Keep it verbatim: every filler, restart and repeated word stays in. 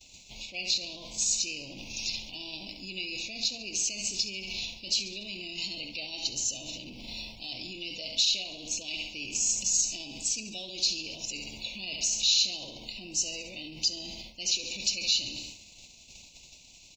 fragile still. Uh, you know, you're fragile, you're sensitive, but you really know how to guard yourself. And, uh, you know, that shell, it's like this um, symbology of the crab's shell comes over, and uh, that's your protection.